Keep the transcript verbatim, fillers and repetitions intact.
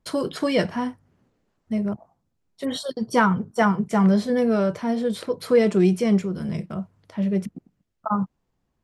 粗粗野派那个，就是讲讲讲的是那个他是粗粗野主义建筑的那个，他是个。啊